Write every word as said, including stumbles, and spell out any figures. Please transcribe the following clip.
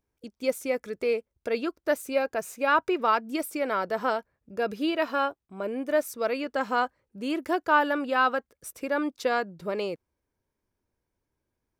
इत्यस्य कृते प्रयुक्तस्य कस्यापि वाद्यस्य नादः गभीरः मन्द्रस्वरयुतः दीर्घकालं यावत् स्थिरं च ध्वनेत्।